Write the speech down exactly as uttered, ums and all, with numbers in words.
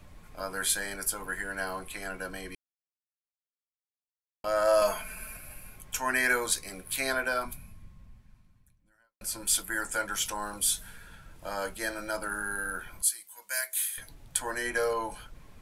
Uh, they're saying it's over here now in Canada, maybe. Uh, tornadoes in Canada. Some severe thunderstorms. Uh, again, another, let's see, Quebec tornado